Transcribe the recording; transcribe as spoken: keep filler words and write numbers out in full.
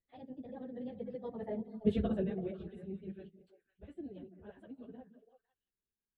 حاجه ممكن تعمليها برضه بما تجدد لك طاقه مثلا، مش طاقه سلبيه جواكي بحس ان يعني على حسب انت واخداها